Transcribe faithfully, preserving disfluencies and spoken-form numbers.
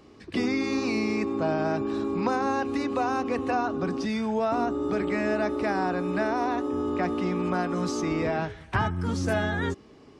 Kita mati bagai tak berjiwa, bergerak karena kaki manusia. Aku